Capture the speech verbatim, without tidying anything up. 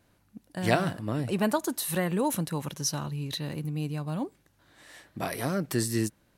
Uh, ja, amai. Je bent altijd vrij lovend over de zaal hier uh, in de media. Waarom? Maar ja, het is,